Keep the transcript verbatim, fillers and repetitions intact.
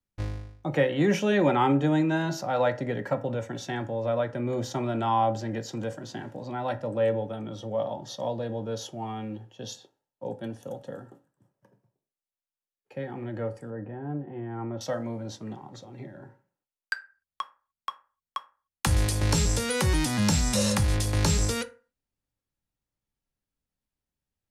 Okay, usually when I'm doing this, I like to get a couple different samples. I like to move some of the knobs and get some different samples, and I like to label them as well. So I'll label this one just open filter. Okay, I'm gonna go through again, and I'm gonna start moving some knobs on here.